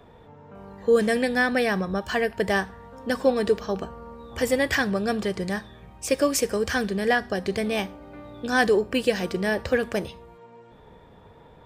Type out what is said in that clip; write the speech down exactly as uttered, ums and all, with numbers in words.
Ho nang nga mayam ama pharakpada nakhong adu phauba phajana thangba ngamdraduna sekau sekau thangduna lakpa dudane nga do ukpi ge haiduna thorakpani